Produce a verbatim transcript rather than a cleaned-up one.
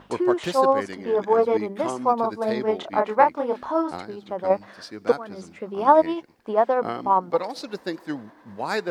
Two shoals to be avoided in this form of language are directly opposed to each other. The one is triviality, the other bomb. But also to think through why the